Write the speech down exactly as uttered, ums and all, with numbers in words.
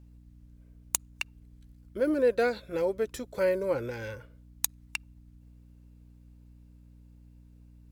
Memene da na wobetu kwan no ana?